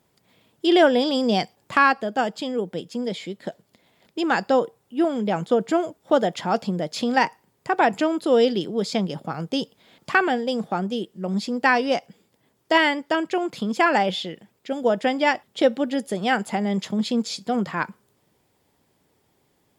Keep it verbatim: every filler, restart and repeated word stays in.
一六零零年，他得到进入北京的许可，利玛窦用两座钟获得朝廷的青睐，他把钟作为礼物献给皇帝，他们令皇帝龙心大悦。但当钟停下来时，中国专家却不知怎样才能重新启动它。